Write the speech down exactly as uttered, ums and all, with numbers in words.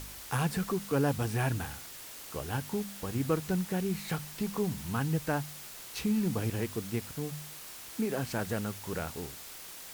आजको कला बजारमा कलाको परिवर्तनकारी शक्तिको मान्यता क्षीण भइरहेको देख्नु निराशाजनक कुरा हो।